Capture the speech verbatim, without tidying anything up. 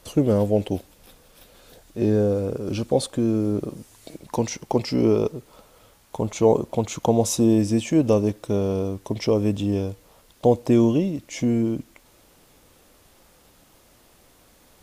être humain avant tout. Et euh, je pense que quand tu, quand tu, euh, quand tu, quand tu commences ces études avec, euh, comme tu avais dit, euh, ton théorie, tu,